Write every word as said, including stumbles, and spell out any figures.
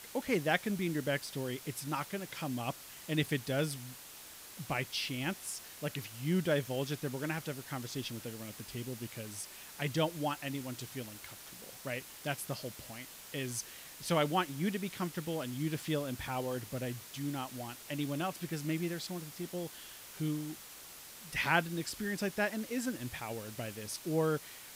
okay, that can be in your backstory. It's not going to come up. And if it does by chance, like if you divulge it, then we're going to have to have a conversation with everyone at the table, because I don't want anyone to feel uncomfortable, right? That's the whole point is, so I want you to be comfortable and you to feel empowered, but I do not want anyone else, because maybe there's someone at the table who had an experience like that and isn't empowered by this, or